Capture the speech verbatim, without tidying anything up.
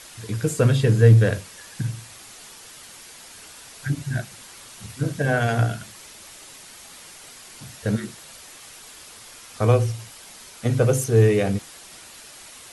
القصة ماشية ازاي بقى؟ انت انت تمام. خلاص. انت بس يعني